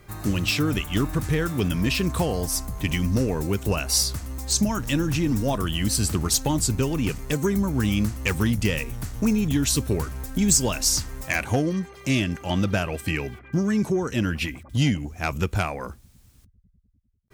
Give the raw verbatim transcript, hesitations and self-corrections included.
will ensure that you're prepared when the mission calls to do more with less. Smart energy and water use is the responsibility of every Marine every day. We need your support. Use less, at home and on the battlefield. Marine Corps Energy, you have the power.